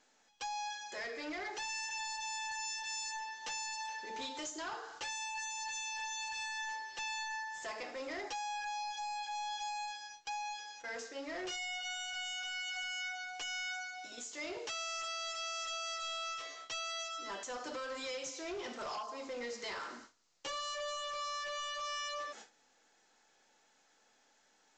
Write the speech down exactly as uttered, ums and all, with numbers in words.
Third finger. Repeat this note. Second finger. First finger. E string. Now tilt the bow to the A string and put all three fingers down.